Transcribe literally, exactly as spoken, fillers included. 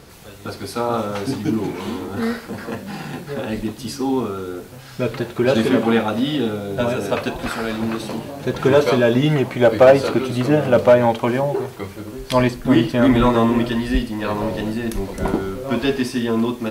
Parce que ça, c'est du boulot. Avec des petits sauts. Euh, bah, peut-être que là, c'est fait pour les radis. Euh, ah, ça sera peut-être plus sur la ligne aussi. Peut-être que là, c'est la ligne et puis la paille, ce que tu disais, la paille entre les rangs. Dans l'esprit. Oui, oui, mais là, on est en non mécanisé, itinéraire non mécanisé. Donc, euh, peut-être essayer un autre matériel.